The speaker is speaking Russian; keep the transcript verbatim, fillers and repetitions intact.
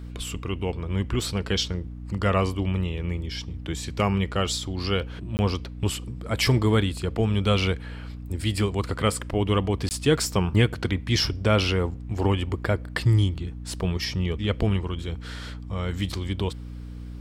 супер удобно. Ну и плюс она, конечно, гораздо умнее нынешней. То есть и там, мне кажется, уже может... Ну, о чем говорить? Я помню даже... Видел вот как раз по поводу работы с текстом. Некоторые пишут даже вроде бы как книги с помощью нее. Я помню, вроде видел видос